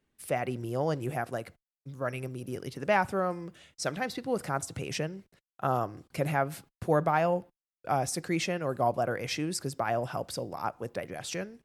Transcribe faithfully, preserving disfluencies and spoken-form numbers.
fatty meal and you have like running immediately to the bathroom. Sometimes people with constipation um, can have poor bile uh, secretion or gallbladder issues because bile helps a lot with digestion.